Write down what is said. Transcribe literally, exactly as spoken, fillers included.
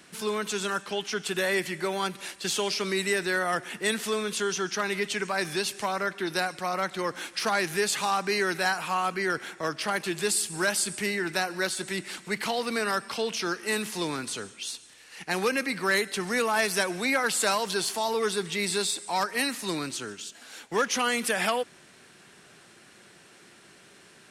Influencers in our culture today, if you go on to social media, there are influencers who are trying to get you to buy this product or that product, or try this hobby or that hobby, or, or try to this recipe or that recipe. We call them in our culture influencers. And wouldn't it be great to realize that we ourselves, as followers of Jesus, are influencers? We're trying to help